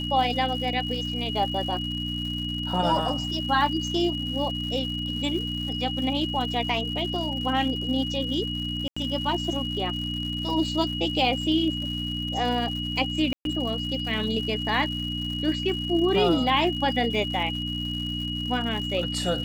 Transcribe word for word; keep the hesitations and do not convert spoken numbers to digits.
कोयला वगैरह बेचने जाता था। हाँ तो हाँ उसके बाद उसकी वो एक दिन जब नहीं पहुंचा टाइम पे, तो वहां नीचे ही किसी के पास रुक गया। तो उस वक्त एक ऐसी एक्सीडेंट हुआ उसकी फैमिली के साथ जो उसकी पूरी हाँ। लाइफ बदल देता है वहां से। अच्छा